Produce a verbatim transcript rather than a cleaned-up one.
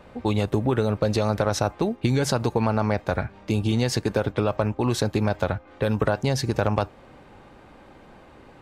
Punya tubuh dengan panjang antara satu hingga satu koma enam meter, tingginya sekitar delapan puluh sentimeter, dan beratnya sekitar empat